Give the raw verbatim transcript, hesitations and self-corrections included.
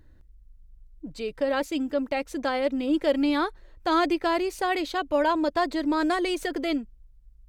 जेकर अस income tax दायर नेईं करने आं तां अधिकारी साढ़े शा बड़ा मता जुर्माना लेई सकदे न।